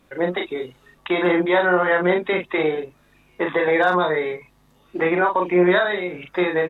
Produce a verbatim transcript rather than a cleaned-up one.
Realmente que, que les enviaron obviamente este el telegrama de, de no continuidad de, este, de